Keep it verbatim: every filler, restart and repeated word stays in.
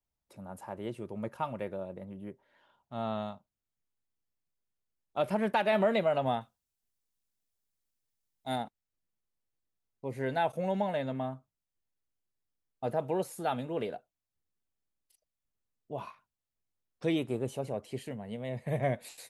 挺难猜的，也许都没看过这个连续剧。嗯、啊，它是《大宅门》里面的吗？嗯，不是，那《红楼梦》里的吗？啊，它不是四大名著里的。哇，可以给个小小提示吗？因为